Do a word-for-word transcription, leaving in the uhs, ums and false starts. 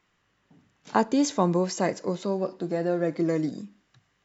artists from both sides also work together regularly